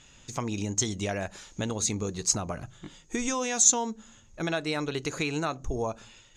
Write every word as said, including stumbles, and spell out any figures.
familjen tidigare men nå sin budget snabbare. Hur gör jag som, jag menar det är ändå lite skillnad på